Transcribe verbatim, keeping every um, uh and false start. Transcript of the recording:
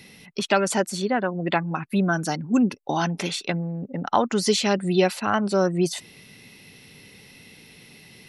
Ich glaube, es hat sich jeder darum Gedanken gemacht, wie man seinen Hund ordentlich im im Auto sichert, wie er fahren soll, wie's